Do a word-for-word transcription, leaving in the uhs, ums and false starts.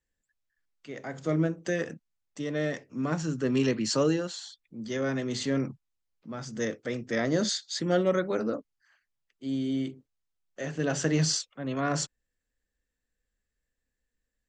que actualmente tiene más de mil episodios, lleva en emisión más de veinte años, si mal no recuerdo, y es de las series animadas